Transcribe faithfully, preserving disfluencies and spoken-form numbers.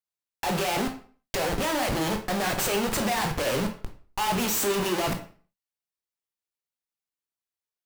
Again, don't yell at me. I'm not saying it's a bad thing. Obviously, we love